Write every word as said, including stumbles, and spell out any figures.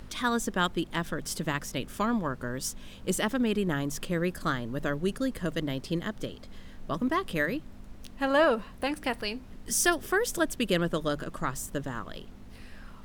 Tell us about the efforts to vaccinate farm workers is F M eighty-nine's Carrie Klein with our weekly COVID nineteen update. Welcome back, Carrie. Hello. Thanks, Kathleen. So first, let's begin with a look across the valley.